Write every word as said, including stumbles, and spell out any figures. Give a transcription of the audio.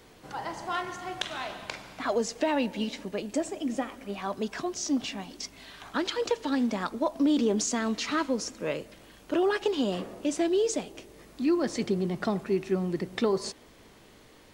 Right, that's fine, let's take a break. That was very beautiful, but it doesn't exactly help me concentrate. I'm trying to find out what medium sound travels through, but all I can hear is their music. You were sitting in a concrete room with a closed